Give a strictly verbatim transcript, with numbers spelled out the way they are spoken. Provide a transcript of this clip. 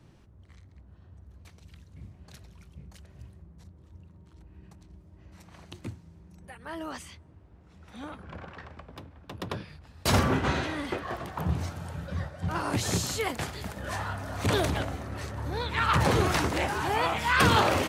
Dann mal los. Oh, shit!